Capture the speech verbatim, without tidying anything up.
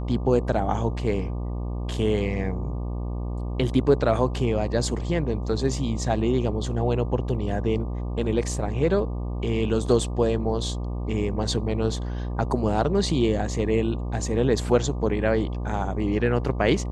tipo de trabajo que, que, el tipo de trabajo que vaya surgiendo. Entonces, si sale, digamos, una buena oportunidad en, en el extranjero, eh, los dos podemos eh, más o menos acomodarnos y hacer el, hacer el esfuerzo por ir a, vi- a vivir en otro país.